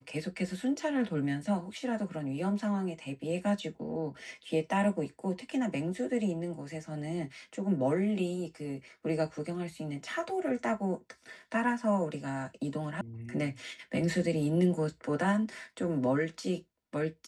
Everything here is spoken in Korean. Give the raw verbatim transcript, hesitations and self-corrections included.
계속해서 순찰을 돌면서 혹시라도 그런 위험 상황에 대비해 가지고 뒤에 따르고 있고, 특히나 맹수들이 있는 곳에서는 조금 멀리 그 우리가 구경할 수 있는 차도를 따고 따라서 우리가 이동을 하 근데 음. 맹수들이 있는 곳보단 좀 멀찍 멀